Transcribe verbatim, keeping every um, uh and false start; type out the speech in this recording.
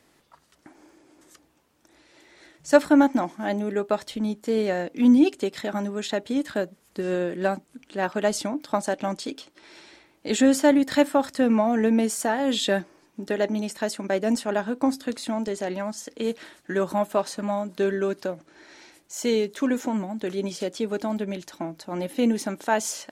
S'offre maintenant à nous l'opportunité euh, unique d'écrire un nouveau chapitre de la, de la relation transatlantique. Et je salue très fortement le message de l'administration Biden sur la reconstruction des alliances et le renforcement de l'OTAN. C'est tout le fondement de l'initiative OTAN deux mille trente. En effet, nous sommes face